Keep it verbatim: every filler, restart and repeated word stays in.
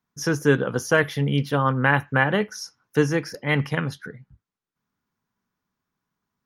consisted of a section each on mathematics, physics and chemistry.